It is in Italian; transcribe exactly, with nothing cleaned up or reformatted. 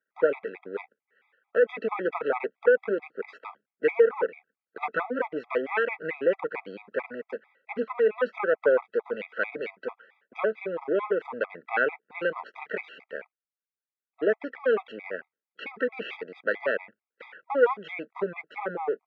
Silenzio. Oggi ti voglio parlare proprio di questo, del terrorismo, la paura di sbagliare nell'epoca di internet, di cui il nostro rapporto con il fallimento gioca un ruolo fondamentale nella nostra crescita. La tecnologia ci impedisce di sbagliare. Oggi commettiamo